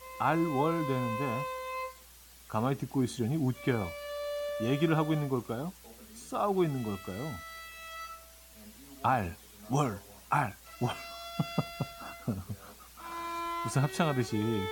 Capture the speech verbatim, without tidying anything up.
알월 되는데 가만히 듣고 있으려니 웃겨요. 얘기를 하고 있는 걸까요? 싸우고 있는 걸까요? 알, 월, 알, 월. 무슨 합창하듯이